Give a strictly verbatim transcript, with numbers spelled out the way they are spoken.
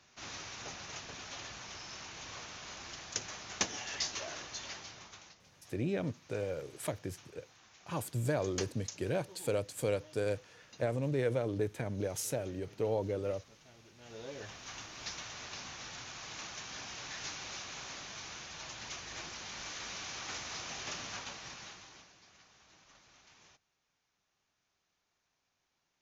Extremt eh, faktiskt haft väldigt mycket rätt för att, för att eh, även om det är väldigt hemliga säljuppdrag eller att